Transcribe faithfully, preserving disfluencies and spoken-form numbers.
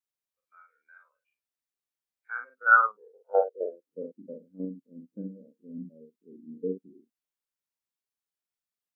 of modern knowledge. Common ground is a concept taught by Holmes and Turner at Randolph State University.